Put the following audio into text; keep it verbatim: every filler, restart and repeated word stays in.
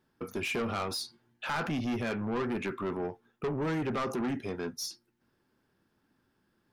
of the show house, happy he had mortgage approval, but worried about the repayments.